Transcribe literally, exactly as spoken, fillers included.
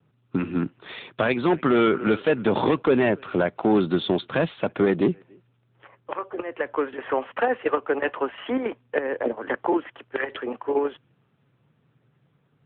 Mmh. Par exemple, le, le fait de reconnaître la cause de son stress, ça peut aider? Reconnaître la cause de son stress et reconnaître aussi, euh, alors la cause qui peut être une cause